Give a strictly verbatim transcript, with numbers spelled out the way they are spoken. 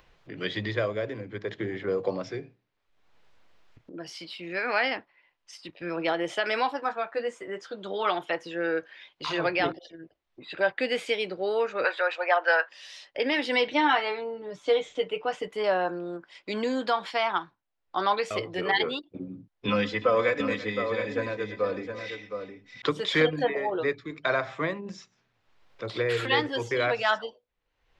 Oui, bah, j'ai déjà regardé, mais peut-être que je vais recommencer. Bah, si tu veux, ouais. Si tu peux regarder ça. Mais moi, en fait, moi, je regarde que des, sé- des trucs drôles, en fait. Je, je Ah, regarde, OK. je, je regarde que des séries drôles. Je, je- je regarde. euh, Et même, j'aimais bien. Il y avait une série, c'était quoi? C'était euh, Une nounou d'enfer. En anglais, Ah, c'est OK, The OK. Nanny. Non, j'ai pas regardé, mais j'ai, j'en j'en ai entendu parler. Donc, C'est tu très, aimes très les, drôle. les trucs à la Friends? Donc, les, les Friends aussi, je coopérations. regardais.